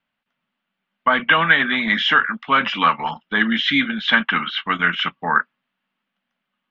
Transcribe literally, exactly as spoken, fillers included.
By donating a certain pledge level, they receive incentives for their support.